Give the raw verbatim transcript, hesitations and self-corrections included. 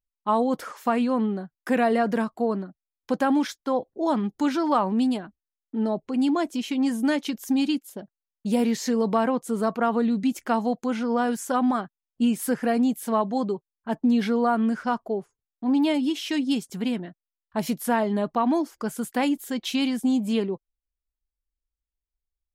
Аотх-Файонна, короля дракона, потому что он пожелал меня. Но понимать еще не значит смириться. Я решила бороться за право любить, кого пожелаю сама, и сохранить свободу от нежеланных оков. У меня еще есть время. Официальная помолвка состоится через неделю.